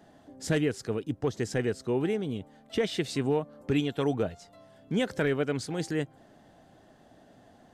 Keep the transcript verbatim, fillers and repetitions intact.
советского и послесоветского времени чаще всего принято ругать. Некоторые в этом смысле